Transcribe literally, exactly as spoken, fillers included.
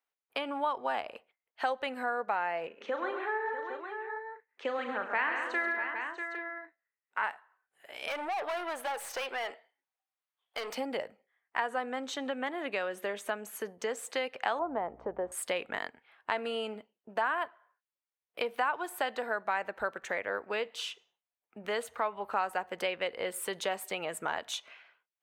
In what way? Helping her by killing her? Killing her? Killing her faster? Faster? I, in what way was that statement intended? As I mentioned a minute ago, is there some sadistic element to this statement? I mean, that, if that was said to her by the perpetrator, which this probable cause affidavit is suggesting as much,